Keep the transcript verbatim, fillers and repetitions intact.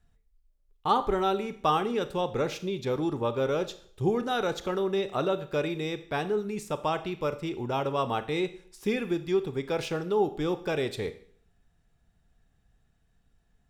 આ પ્રણાલી પાણી અથવા બ્રશની જરૂર વગર જ ધૂળના રજકણોને અલગ કરીને પૅનલની સપાટી પરથી ઉડાડવા માટે સ્થિરવિદ્યુત વિકર્ષણનો ઉપયોગ કરે છે.